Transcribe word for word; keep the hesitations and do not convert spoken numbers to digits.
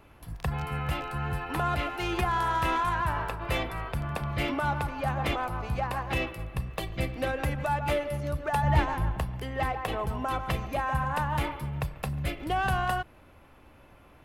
Mafia, mafia, mafia. No live against your brother like no mafia. No.